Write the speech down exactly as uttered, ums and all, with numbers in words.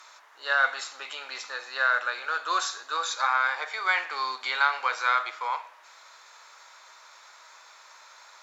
Yeah, bus baking business. Yeah, like you know those those. Uh, have you went to Geylang Bazaar before?